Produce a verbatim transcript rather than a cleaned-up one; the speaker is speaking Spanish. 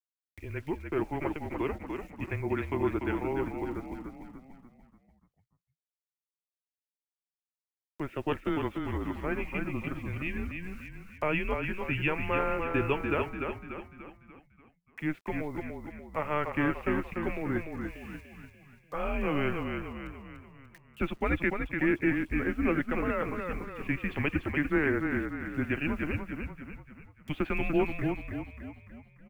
En Xbox, pero juego más en computadora y tengo varios juegos de terror y cosas. Pues aparte de los juegos de los Silent Hill, de los Resident Evil, hay uno que se llama The Long Dark, que es como de... Ajá, que es así como de... Ay, a ver, a ver... Se supone que es de la de cámara... Sí, sí, isométrica, que es de... Desde arriba, ¿se ve? Tú estás en un bosque...